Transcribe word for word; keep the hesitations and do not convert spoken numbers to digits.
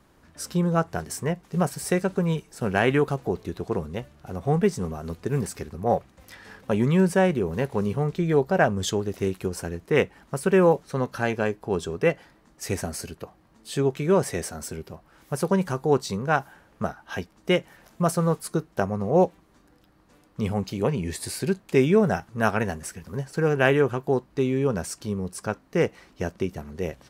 スキームがあったんですね。で、まあ、正確にその来量加工っていうところをね、あのホームページのまま載ってるんですけれども、まあ、輸入材料をね、こう日本企業から無償で提供されて、まあ、それをその海外工場で生産すると。中国企業は生産すると。まあ、そこに加工賃がまあ入って、まあ、その作ったものを日本企業に輸出するっていうような流れなんですけれどもね、それを来量加工っていうようなスキームを使ってやっていたので、